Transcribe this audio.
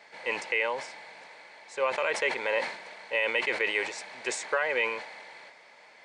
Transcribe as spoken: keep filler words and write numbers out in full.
entails. So I thought I'd take a minute and make a video just describing